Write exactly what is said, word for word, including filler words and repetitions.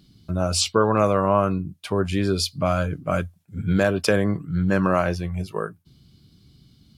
and uh, spur one another on toward Jesus by by meditating, memorizing his word.